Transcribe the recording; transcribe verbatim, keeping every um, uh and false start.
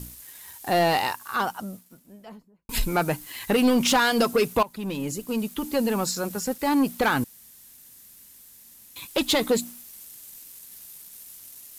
eh, a, vabbè, rinunciando a quei pochi mesi, quindi tutti andremo a sessantasette anni tranne. E c'è questo